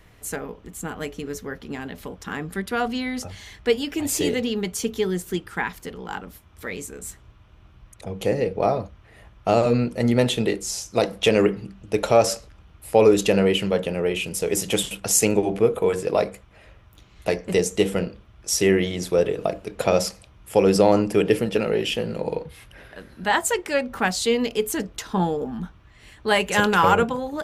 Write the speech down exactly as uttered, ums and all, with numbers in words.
So it's not like he was working on it full time for twelve years. But you can I see see. that he meticulously crafted a lot of phrases. Okay, wow. Um, and you mentioned it's like gener the curse follows generation by generation. So is it just a single book, or is it like like It, there's different series where it like the curse follows on to a different generation, or that's a good question. It's a tome. Like it's a on tome? Audible,